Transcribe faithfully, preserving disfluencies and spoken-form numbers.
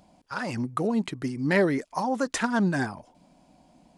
I am going to be merry all the time now.